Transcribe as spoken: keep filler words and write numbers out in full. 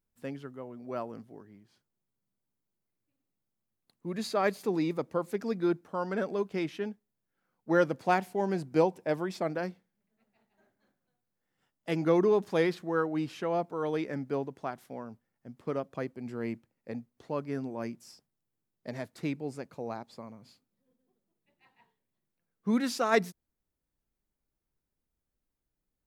things are going well in Voorhees? Who decides to leave a perfectly good permanent location where the platform is built every Sunday and go to a place where we show up early and build a platform and put up pipe and drape and plug in lights and have tables that collapse on us? Who decides